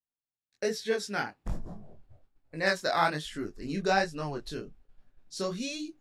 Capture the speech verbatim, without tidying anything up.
It's just not. And that's the honest truth. And you guys know it too. So he